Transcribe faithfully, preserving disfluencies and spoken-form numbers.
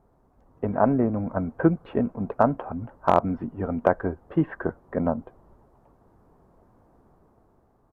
In Anlehnung an Pünktchen und Anton haben sie ihren Dackel Piefke genannt.